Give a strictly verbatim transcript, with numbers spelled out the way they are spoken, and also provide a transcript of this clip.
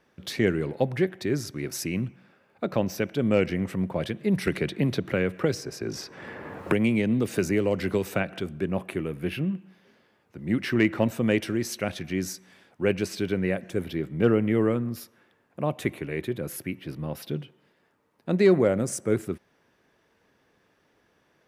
Material object is, we have seen, a concept emerging from quite an intricate interplay of processes, bringing in the physiological fact of binocular vision, the mutually confirmatory strategies registered in the activity of mirror neurons and articulated as speech is mastered, and the awareness both of